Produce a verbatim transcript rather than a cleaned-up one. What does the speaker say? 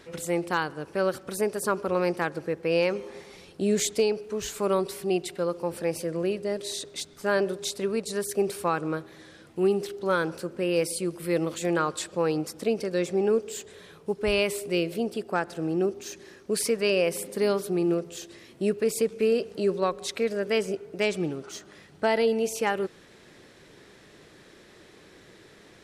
Apresentada pela representação parlamentar do P P M e os tempos foram definidos pela Conferência de Líderes, estando distribuídos da seguinte forma: o interpelante, o P S e o Governo Regional dispõem de trinta e dois minutos, o P S D vinte e quatro minutos, o C D S treze minutos e o P C P e o Bloco de Esquerda dez, dez minutos. Para iniciar o